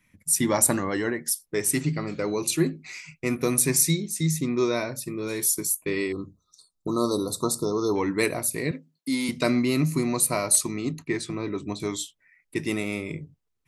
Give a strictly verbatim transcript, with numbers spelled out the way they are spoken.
si vas a Nueva York, específicamente a Wall Street. Entonces sí, sí, sin duda, sin duda es este una de las cosas que debo de volver a hacer. Y también fuimos a Summit, que es uno de los museos que tiene